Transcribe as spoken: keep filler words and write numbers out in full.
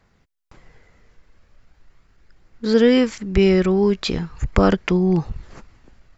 взрыв в бейруте в порту